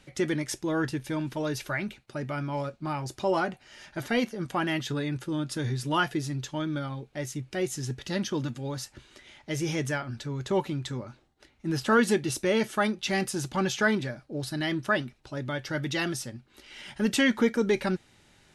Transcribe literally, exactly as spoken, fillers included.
An explorative film follows Frank, played by Miles Pollard, a faith and financial influencer whose life is in turmoil as he faces a potential divorce as he heads out onto a talking tour. In the throes of despair, Frank chances upon a stranger, also named Frank, played by Trevor Jamison, and the two quickly become